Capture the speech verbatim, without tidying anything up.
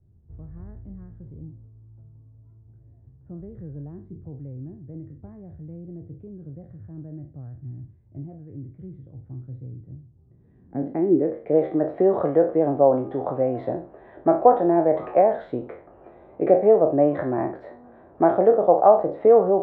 Voor haar en haar gezin. Vanwege relatieproblemen ben ik een paar jaar geleden met de kinderen weggegaan bij mijn partner en hebben we in de crisisopvang gezeten. Uiteindelijk kreeg ik met veel geluk weer een woning toegewezen, maar kort daarna werd ik erg ziek. Ik heb heel wat meegemaakt, maar gelukkig ook altijd veel hulp